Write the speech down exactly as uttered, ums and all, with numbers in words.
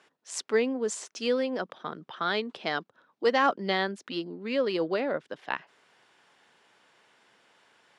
Spring was stealing upon Pine Camp without Nan's being really aware of the fact.